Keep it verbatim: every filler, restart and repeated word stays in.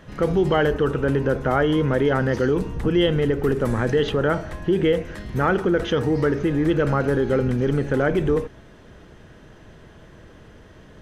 ಕಬ್ಬು ಬಾಳೆ ತೋಟದಲ್ಲಿದ್ದ ತಾಯಿ ಮರಿ ಆನೆಗಳು, ಹುಲಿಯ ಮೇಲೆ ಕುಳಿತ ಮಹದೇಶ್ವರ, ಹೀಗೆ ನಾಲ್ಕು ಲಕ್ಷ ಹೂ ಬಳಸಿ ವಿವಿಧ ಮಾದರಿಗಳನ್ನು ನಿರ್ಮಿಸಲಾಗಿದ್ದು